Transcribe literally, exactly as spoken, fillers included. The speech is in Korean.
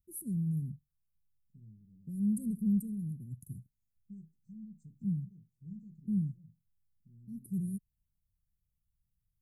할 수 있는 음. 완전히 공존하는 것 같아. 그 한국 제품도 거의 다 들어있어. 아 그래?